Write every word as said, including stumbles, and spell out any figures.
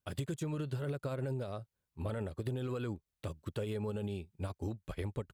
అధిక చమురు ధరల కారణంగా మన నగదు నిల్వలు తగ్గుతాయేమోనని నాకు భయం పట్టుకుంది.